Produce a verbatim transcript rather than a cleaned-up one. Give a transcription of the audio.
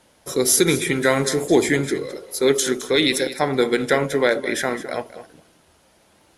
和司令勋章之获勋者，则只可以在他们的文章之外围上圆环。